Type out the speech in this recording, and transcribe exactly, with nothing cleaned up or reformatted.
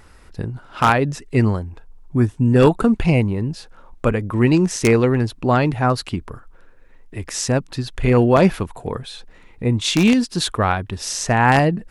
hides inland, with no companions but a grinning sailor and his blind housekeeper, except his pale wife, of course, and she is described as sad,